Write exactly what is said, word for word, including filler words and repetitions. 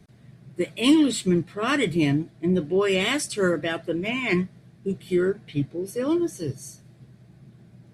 The Englishman prodded him, and the boy asked her about the man who cured people's illnesses.